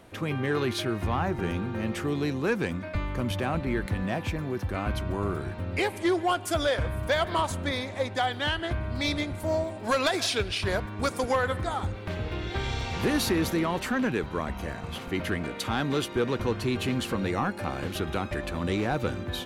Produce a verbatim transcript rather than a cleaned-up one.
Between merely surviving and truly living comes down to your connection with God's Word. If you want to live, there must be a dynamic, meaningful relationship with the Word of God. This is The Alternative Broadcast, featuring the timeless biblical teachings from the archives of Doctor Tony Evans.